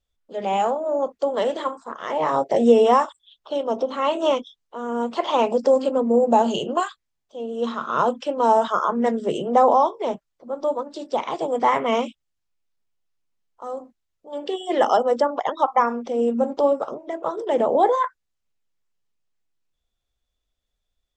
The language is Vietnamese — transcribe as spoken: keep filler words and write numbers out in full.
Lừa đảo tôi nghĩ không phải đâu, tại vì á khi mà tôi thấy nha, ờ, khách hàng của tôi khi mà mua bảo hiểm á thì họ khi mà họ nằm viện đau ốm nè thì bên tôi vẫn chi trả cho người ta mà. Ừ. Những cái lợi mà trong bản hợp đồng thì bên tôi vẫn đáp ứng đầy đủ hết á.